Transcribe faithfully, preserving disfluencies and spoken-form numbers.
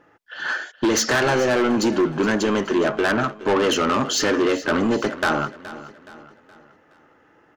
L'escala de la longitud d'una geometria plana pogués o no ser directament detectada.